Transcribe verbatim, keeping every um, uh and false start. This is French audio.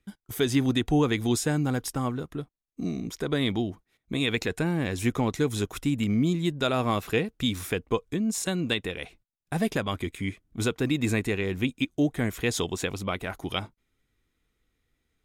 Vous faisiez vos dépôts avec vos scènes dans la petite enveloppe, là. Hum, c'était bien beau. Mais avec le temps, à ce vieux compte-là vous a coûté des milliers de dollars en frais, puis vous ne faites pas une scène d'intérêt. Avec la Banque Q, vous obtenez des intérêts élevés et aucun frais sur vos services bancaires courants.